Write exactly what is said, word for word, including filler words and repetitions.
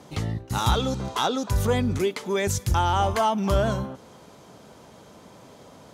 අලුත් අලුත් friend request ආවම